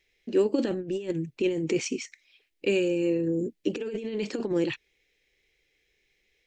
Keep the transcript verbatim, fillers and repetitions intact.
Yoko también tienen tesis. Eh, y creo que tienen esto como de las